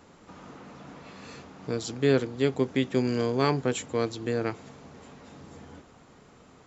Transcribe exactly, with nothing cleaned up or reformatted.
сбер где купить умную лампочку от сбера